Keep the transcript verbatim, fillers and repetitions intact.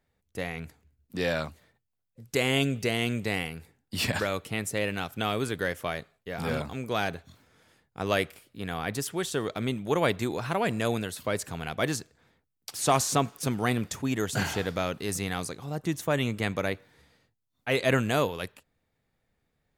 Dang. Yeah. Dang, dang, dang. Yeah. Bro, can't say it enough. No, it was a great fight. Yeah, yeah. I'm, I'm glad. I like, you know, I just wish there, I mean, what do I do? How do I know when there's fights coming up? I just saw some some random tweet or some shit about Izzy, and I was like, oh, that dude's fighting again, but I, I, I don't know. Like,